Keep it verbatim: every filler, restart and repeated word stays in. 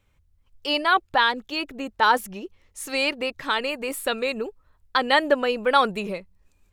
ਇਨ੍ਹਾਂ ਪੇਨਕੇਕ ਦੀ ਤਾਜ਼ਗੀ ਸਵੇਰ ਦੇ ਖਾਣੇ ਦੇ ਸਮੇਂ ਨੂੰ ਅਨੰਦਮਈ ਬਣਾਉਂਦੀ ਹੈ।